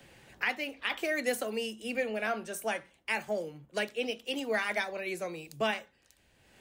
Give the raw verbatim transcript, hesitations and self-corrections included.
I think I carry this on me even when I'm just like at home, like any, anywhere I got one of these on me. But